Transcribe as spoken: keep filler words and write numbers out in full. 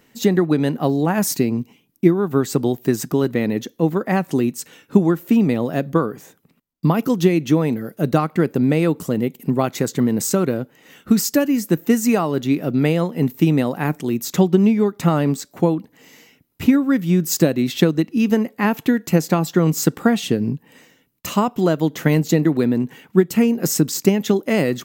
gender women a lasting, irreversible physical advantage over athletes who were female at birth. Michael J. Joyner, a doctor at the Mayo Clinic in Rochester, Minnesota, who studies the physiology of male and female athletes, told the New York Times, quote, peer-reviewed studies show that even after testosterone suppression, top-level transgender women retain a substantial edge